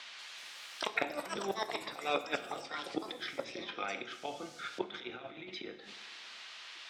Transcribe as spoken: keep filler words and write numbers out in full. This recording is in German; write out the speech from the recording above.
Freigesprochen und rehabilitiert.